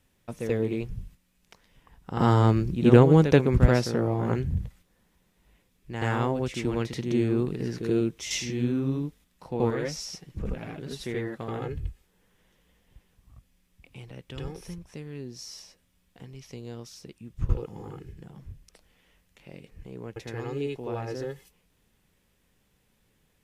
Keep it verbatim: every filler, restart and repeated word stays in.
thirty. Um, you don't want the compressor on. Now what you want to do is go to chorus and put atmospheric on. And I don't think there is anything else that you put on. No. Okay, now you want to turn on the equalizer.